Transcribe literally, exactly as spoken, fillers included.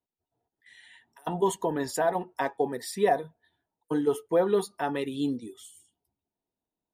Ambos comenzaron a comerciar con los pueblos amerindios.